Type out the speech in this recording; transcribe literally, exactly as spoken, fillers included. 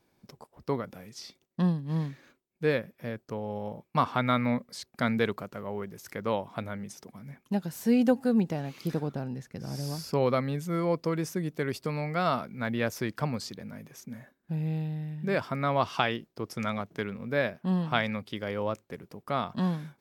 とくことが大事、うんうん、で、えーとまあ、鼻の疾患出る方が多いですけど、鼻水とかね、なんか水毒みたいな聞いたことあるんですけど、あれはそうだ、水を取りすぎてる人のがなりやすいかもしれないですね。へで鼻は肺とつながってるので、うん、肺の気が弱ってるとか、うん、